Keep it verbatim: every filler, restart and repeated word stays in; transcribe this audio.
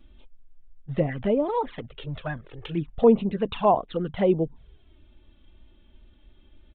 "There they are," said the king triumphantly, pointing to the tarts on the table.